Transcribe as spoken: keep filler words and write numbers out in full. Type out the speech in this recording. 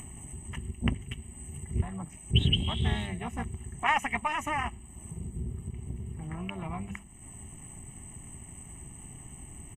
¡Ote, Joseph! ¡Pasa, qué pasa! Saludando a la banda.